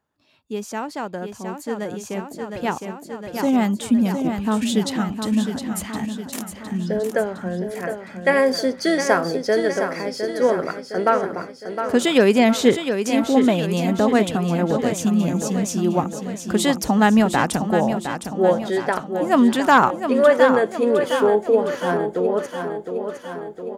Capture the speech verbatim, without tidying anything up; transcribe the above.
也小小的投资了一些股票，虽然去年股票市场真的很惨，真的很惨，但是至少你真的都开始做了嘛，很棒很棒很棒。可是有一件事，几乎每年都会成为我的新年新希望，可是从来没有达成过。我知道，你怎么知道？因为真的听你说过很多很多很多。